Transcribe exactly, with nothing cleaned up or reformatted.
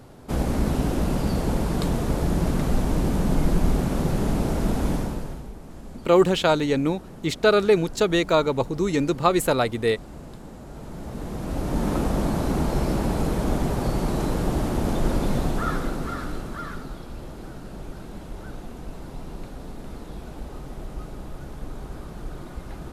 ಪ್ರೌಢಶಾಲೆಯನ್ನು ಇಷ್ಟರಲ್ಲೇ ಮುಚ್ಚಬೇಕಾಗಬಹುದು ಎಂದು ಭಾವಿಸಲಾಗಿದೆ.